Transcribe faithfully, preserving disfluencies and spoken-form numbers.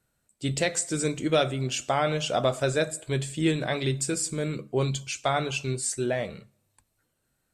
Die Texte sind überwiegend Spanisch, aber versetzt mit vielen Anglizismen und spanischen Slang.